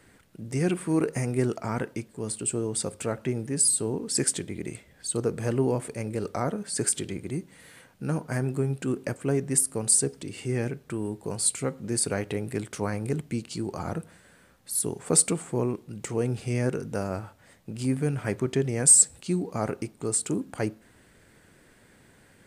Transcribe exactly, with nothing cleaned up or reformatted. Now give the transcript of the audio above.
Therefore angle R equals to, so subtracting this, so sixty degree. So the value of angle R sixty degree. Now I am going to apply this concept here to construct this right angle triangle P Q R. So first of all, drawing here the given hypotenuse Q R equals to five.